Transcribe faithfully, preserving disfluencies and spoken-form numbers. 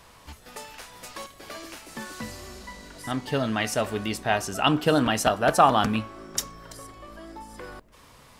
I'm killing myself with these passes. I'm killing myself. That's all on me.